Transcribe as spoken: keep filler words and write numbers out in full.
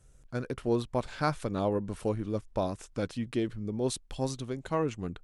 and it was but half an hour before he left Bath that you gave him the most positive encouragement.